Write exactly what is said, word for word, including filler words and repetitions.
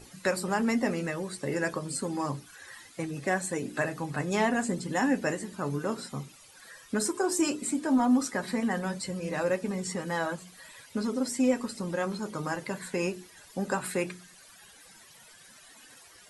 Personalmente a mí me gusta, yo la consumo en mi casa y para acompañar las enchiladas me parece fabuloso. Nosotros sí, sí tomamos café en la noche, mira, ahora que mencionabas, nosotros sí acostumbramos a tomar café, un café